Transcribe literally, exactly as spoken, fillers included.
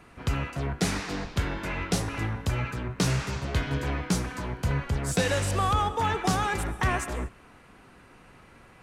Said a small boy once asked him,